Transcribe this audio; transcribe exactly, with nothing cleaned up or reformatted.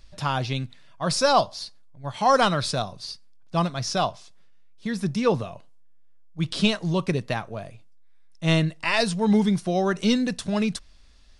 sabotaging ourselves. We're hard on ourselves. I've done it myself. Here's the deal though. We can't look at it that way. And as we're moving forward into twenty twenty,